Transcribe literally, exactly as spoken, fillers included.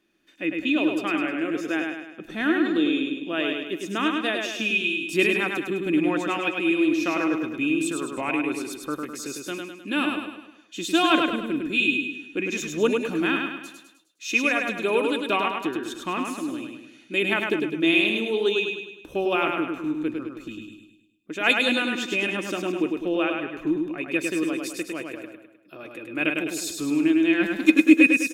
I pee all the time. I've noticed that. Apparently, like, it's not that she didn't have to poop anymore. It's not like the alien shot her with a beam so her body was this perfect system. No. She still had to poop and pee, but it just wouldn't come out. She would have to go to the doctors constantly, and they'd have to manually pull out her poop and her pee. Which I can understand how someone would pull out your poop. I guess they would, like, stick, like, a, like a medical spoon in there.